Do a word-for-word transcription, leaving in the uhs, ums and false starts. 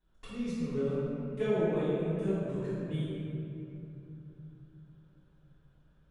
Please, Marilla, go away and don't look at me.